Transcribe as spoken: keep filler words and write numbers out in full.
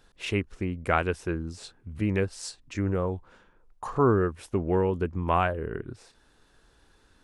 shapely goddesses, Venus, Juno, curves the world admires.